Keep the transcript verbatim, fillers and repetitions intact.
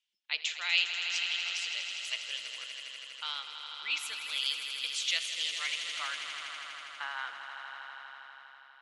I tried to eat most of it because I put in the work. Um, recently, it's just me running the garden. Um,